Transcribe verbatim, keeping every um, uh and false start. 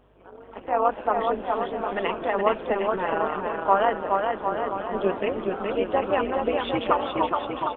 একটা award function মানে একটা অ্যাওয়ার্ড করার করার জোটে জোটে যেটাকে আমরা বেশি